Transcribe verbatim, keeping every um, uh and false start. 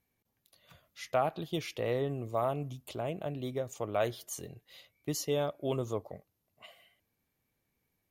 Staatliche Stellen warnen die Kleinanleger vor Leichtsinn, bisher ohne Wirkung.